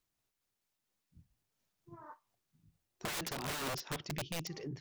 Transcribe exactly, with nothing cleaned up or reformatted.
The metal ions have to be heated into